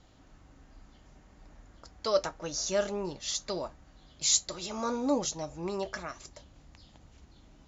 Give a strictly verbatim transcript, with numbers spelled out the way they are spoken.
кто такой херни что и что ему нужно в minecraft